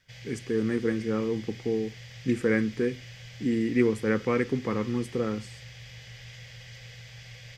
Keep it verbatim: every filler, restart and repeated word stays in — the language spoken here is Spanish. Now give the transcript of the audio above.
este, una diferencia un poco diferente. Y digo, estaría padre comparar nuestras